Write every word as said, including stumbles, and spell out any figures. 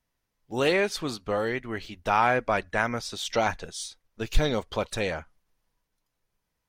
Laius was buried where he died by Damasistratus, the king of Plataea.